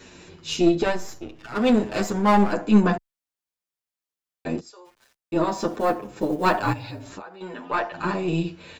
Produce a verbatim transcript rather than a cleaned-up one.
she just, I mean, as a mom, I think my so they all support for what I have, I mean, what I